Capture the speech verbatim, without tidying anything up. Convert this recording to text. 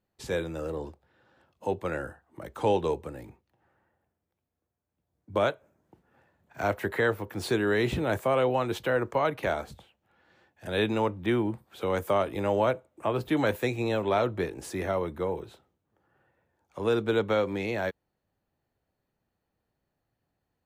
said in the little opener, my cold opening. But after careful consideration, I thought I wanted to start a podcast. And I didn't know what to do, so I thought, you know what? I'll just do my thinking out loud bit and see how it goes. A little bit about me. I